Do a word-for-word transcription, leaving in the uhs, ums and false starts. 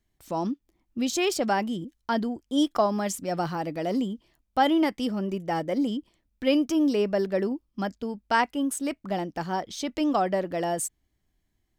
form, ವಿಶೇಷವಾಗಿ ಅದು e-commerce ವ್ಯವಹಾರಗಳಲ್ಲಿ ಪರಿಣತಿ ಹೊಂದಿದ್ದಾದಲ್ಲಿ, ಪ್ರಿಂಟಿಂಗ್ ಲೇಬಲ್‌ಗಳು ಮತ್ತು ಪ್ಯಾಕಿಂಗ್ ಸ್ಲಿಪ್‌ಗಳಂತಹ ಶಿಪ್ಪಿಂಗ್ ಆರ್ಡರ್‌ಗಳ